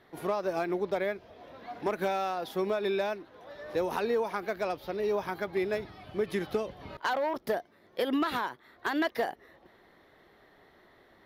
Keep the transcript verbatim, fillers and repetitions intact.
afraad ay nagu dareen marka Somaliland ee waxalii waxaan ka galabsanay iyo waxaan ka biinay ma jirto aruurta ilmaha annaka